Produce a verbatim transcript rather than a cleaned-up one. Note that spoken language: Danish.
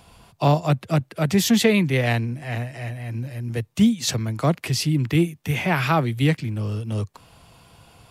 Og, og, og, og det synes jeg egentlig er en, er en, en værdi, som man godt kan sige, at det, det her har vi virkelig noget, noget